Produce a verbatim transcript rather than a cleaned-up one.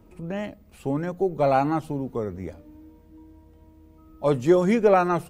ने सोने को गलाना शुरू कर दिया और ज्यों ही गलाना